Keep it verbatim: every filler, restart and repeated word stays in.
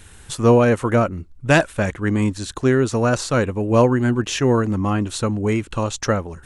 So though I have forgotten, that fact remains as clear as the last sight of a well-remembered shore in the mind of some wave-tossed traveler.